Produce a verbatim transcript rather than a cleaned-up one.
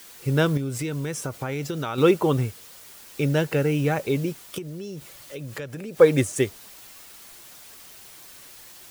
हिन म्यूज़ियम में सफ़ाईअ जो नालो ई कोन्हे, इन करे इहा एॾी किनी ऐं गदिली पई ॾिसिजे।